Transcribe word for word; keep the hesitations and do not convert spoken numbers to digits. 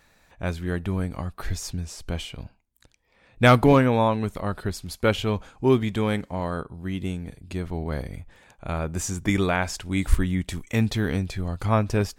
as we are doing our Christmas special. Now, going along with our Christmas special, we'll be doing our reading giveaway. Uh, this is the last week for you to enter into our contest.